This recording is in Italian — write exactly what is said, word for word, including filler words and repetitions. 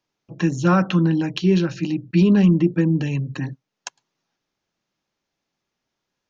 Battezzato nella Chiesa filippina indipendente.